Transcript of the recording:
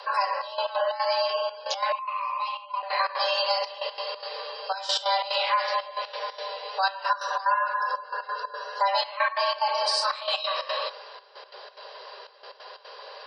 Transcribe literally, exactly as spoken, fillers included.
والشريعة والأخلاق فبالعقيدة الصحيحة